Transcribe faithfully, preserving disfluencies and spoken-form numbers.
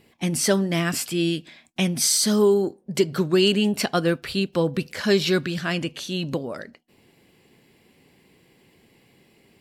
and so nasty and so degrading to other people because you're behind a keyboard.